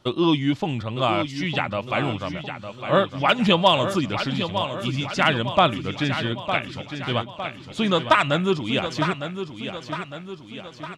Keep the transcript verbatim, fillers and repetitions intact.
阿谀奉承啊、虚假的繁荣上面，而完全忘了自己的实际情况以及家人伴侣的真实感受，对吧？所以呢，大男子主义啊，其实男子主义啊，其实男子主义啊，其实。